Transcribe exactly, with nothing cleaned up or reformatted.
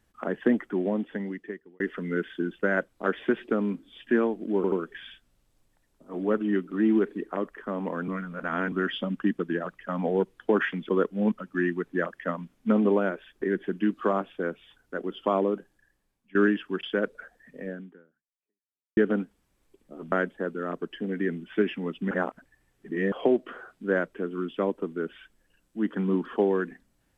I think the one thing we take away from this is that our system still works. Uh, whether you agree with the outcome or not, there's some people the outcome or portions of that won't agree with the outcome. Nonetheless, it's a due process that was followed. Juries were set and uh, given. Uh, sides had their opportunity and the decision was made. I hope that as a result of this, we can move forward